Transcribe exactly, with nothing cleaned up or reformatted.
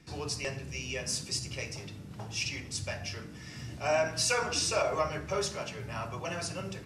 towards the end of the uh, sophisticated student spectrum. Um, so much so, I'm a postgraduate now, but when I was an undergraduate,